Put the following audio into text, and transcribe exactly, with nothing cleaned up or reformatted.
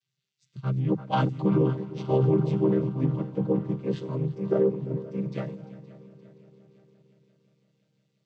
স্থানীয় পার্কগুলো শহর জীবনের উইভাট্টপন থেকে শান্তিদায়ক মুক্তির জায়গা।